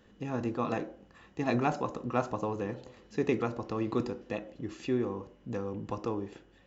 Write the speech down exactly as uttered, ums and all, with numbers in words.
ya they got like they like glass bottle glass bottles there so you take glass bottle you go to the tap you fill your the bottle with